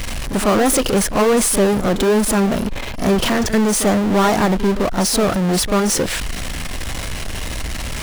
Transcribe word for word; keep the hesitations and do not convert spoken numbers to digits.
The thoracic is always saying or doing something, and can't understand why other people are so unresponsive.